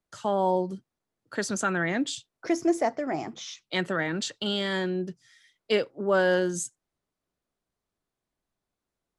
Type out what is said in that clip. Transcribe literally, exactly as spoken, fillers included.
called Christmas on the Ranch. Christmas at the Ranch. At the Ranch. And it was